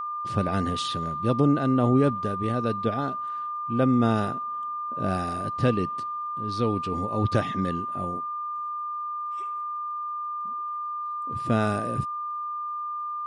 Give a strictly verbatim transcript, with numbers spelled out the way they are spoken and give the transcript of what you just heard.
غفل عنها الشباب. يظن أنه يبدأ بهذا الدعاء لما تلد زوجه أو تحمل أو ف